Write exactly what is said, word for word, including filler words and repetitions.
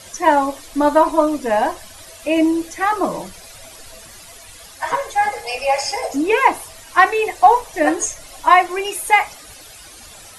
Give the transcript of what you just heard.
tell Mother Hulda in Tamil? I haven't tried it. Maybe I should. Yes. I mean, often I reset